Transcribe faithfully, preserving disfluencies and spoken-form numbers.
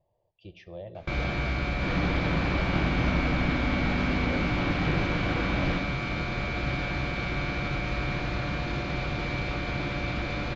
che cioè la